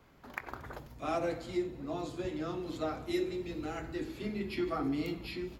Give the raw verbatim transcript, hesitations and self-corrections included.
para que nós venhamos a eliminar definitivamente